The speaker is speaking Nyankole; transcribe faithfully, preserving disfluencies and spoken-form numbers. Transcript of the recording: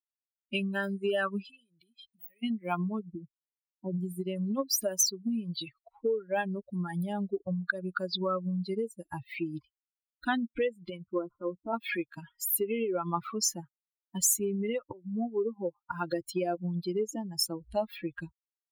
Enganja ya Buhindi Narendra Modi agizire n'obusaasi bwingi kuhurira n'okumanya ngu omugabekazi wa Bungyereza afiire kandi Purezidenti wa South Africa Cyril Ramaphosa asiimire obumwe oburiho ahagati ya Bungyereza na South Africa